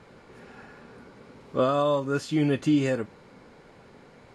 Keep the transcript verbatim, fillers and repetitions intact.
Well, this Unity had a